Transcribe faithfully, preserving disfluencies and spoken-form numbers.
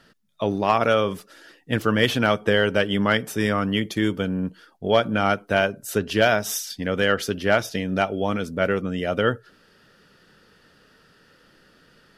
a lot of information out there that you might see on YouTube and whatnot that suggests, you know, they are suggesting that one is better than the other.